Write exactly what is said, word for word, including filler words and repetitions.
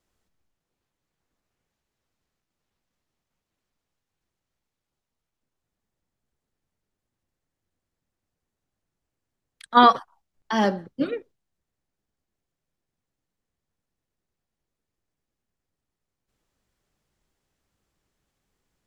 Oh, ah bon?